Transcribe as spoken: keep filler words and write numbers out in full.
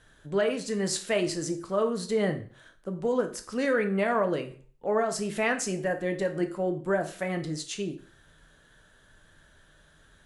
blazed in his face as he closed in, the bullets clearing narrowly, or else he fancied that their deadly cold breath fanned his cheek.